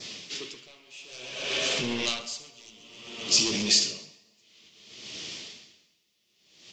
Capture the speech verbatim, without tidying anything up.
Spotykamy się na co dzień z jednej strony.